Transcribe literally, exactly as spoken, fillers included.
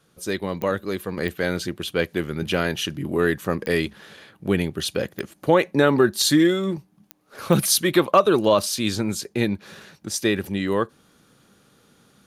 Saquon Barkley from a fantasy perspective, and the Giants should be worried from a winning perspective. Point number two, let's speak of other lost seasons in the state of New York.